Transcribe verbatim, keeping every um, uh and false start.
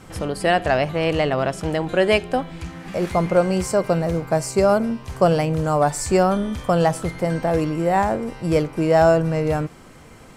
Solución a través de la elaboración de un proyecto. El compromiso con la educación, con la innovación, con la sustentabilidad y el cuidado del medio ambiente.